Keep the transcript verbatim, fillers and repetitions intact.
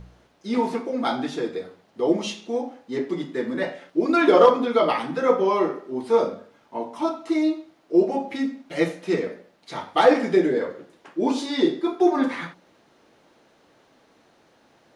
이 옷을 꼭 만드셔야 돼요. 너무 쉽고 예쁘기 때문에 오늘 여러분들과 만들어 볼 옷은 어, 커팅 오버핏 베스트예요. 자, 말 그대로예요. 옷이 끝부분을 다